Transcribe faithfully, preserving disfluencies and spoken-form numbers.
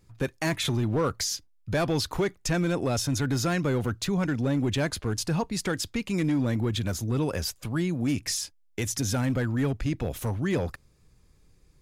that actually works. Babbel's quick ten-minute lessons are designed by over two hundred language experts to help you start speaking a new language in as little as three weeks. It's designed by real people for real